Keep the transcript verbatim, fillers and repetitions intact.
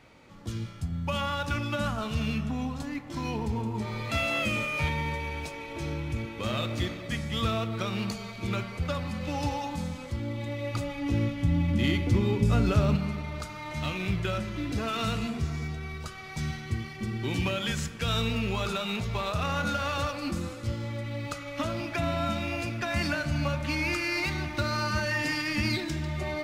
Paano na ang buhay ko? Bakit bigla kang nagtampo? Di ko alam ang dahilan. Umalis kang walang paalam. Hanggang kailan maghihintay?